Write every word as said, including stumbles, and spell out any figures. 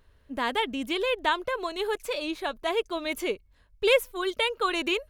দাদা, ডিজেলের দামটা মনে হচ্ছে এই সপ্তাহে কমেছে। প্লিজ ফুল ট্যাঙ্ক করে দিন।